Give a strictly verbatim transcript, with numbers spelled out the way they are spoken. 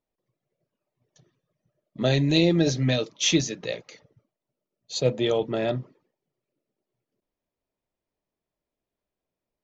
"My name is Melchizedek," said the old man.